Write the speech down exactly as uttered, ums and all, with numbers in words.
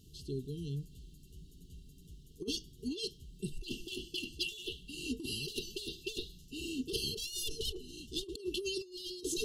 Still going. What? What? I'm controlling